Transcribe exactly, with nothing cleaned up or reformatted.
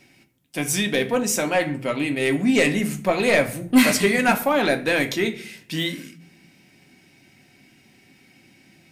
T'as dit, ben pas nécessairement à nous parler, mais oui, allez vous parler à vous. Parce qu'il y a une affaire là-dedans, OK? Puis,